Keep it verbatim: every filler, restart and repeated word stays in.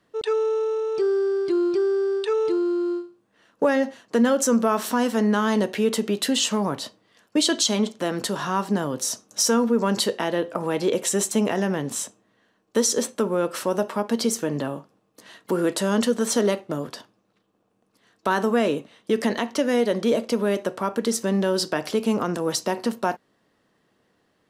Well, the notes on bar five and nine appear to be too short. We should change them to half notes, so we want to edit already existing elements. This is the work for the Properties window. We return to the Select mode. By the way, you can activate and deactivate the Properties windows by clicking on the respective button.